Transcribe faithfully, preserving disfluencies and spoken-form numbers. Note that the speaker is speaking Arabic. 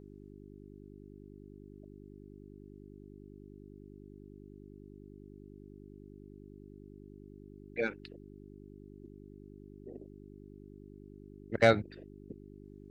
بجد. بجد.